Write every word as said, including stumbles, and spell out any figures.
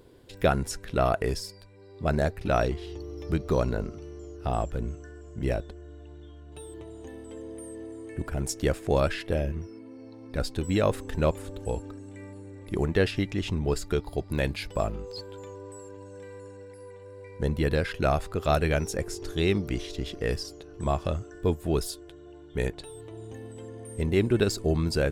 ganz klar ist, wann er gleich begonnen haben wird. Du kannst dir vorstellen, dass du wie auf Knopfdruck die unterschiedlichen Muskelgruppen entspannst. Wenn dir der Schlaf gerade ganz extrem wichtig ist, mache bewusst mit, indem du das umsetzt,